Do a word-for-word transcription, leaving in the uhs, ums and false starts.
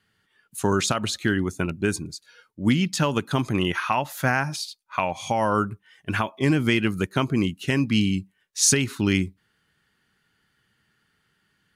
for cybersecurity within a business. We tell the company how fast, how hard, and how innovative the company can be safely